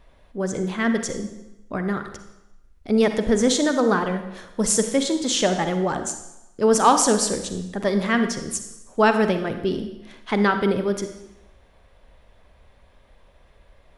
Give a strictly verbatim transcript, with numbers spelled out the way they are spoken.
was inhabited or not. And yet the position of the latter was sufficient to show that it was. It was also certain that the inhabitants, whoever they might be, had not been able to